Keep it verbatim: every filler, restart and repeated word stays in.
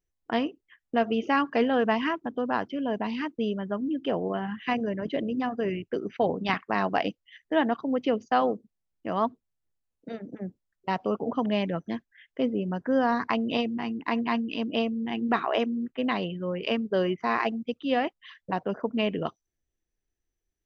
Ấy là vì sao cái lời bài hát mà tôi bảo chứ lời bài hát gì mà giống như kiểu à, hai người nói chuyện với nhau rồi tự phổ nhạc vào vậy, tức là nó không có chiều sâu, hiểu không? Ừ, ừ. Là tôi cũng không nghe được nhá. Cái gì mà cứ à, anh em anh anh anh em em anh bảo em cái này rồi em rời xa anh thế kia ấy, là tôi không nghe được.